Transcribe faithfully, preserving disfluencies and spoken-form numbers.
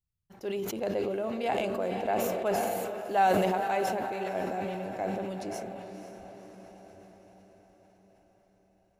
turísticas de Colombia encuentras pues la bandeja paisa, que la verdad a mí me encanta muchísimo.